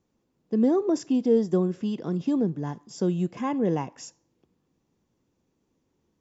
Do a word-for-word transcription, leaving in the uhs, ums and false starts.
The male mosquitoes don't feed on human blood, so you can relax.